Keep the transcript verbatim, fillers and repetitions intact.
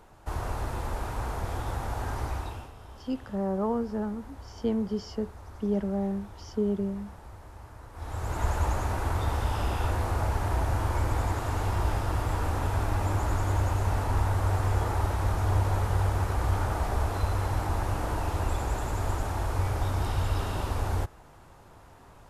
дикая роза семьдесят первая серия.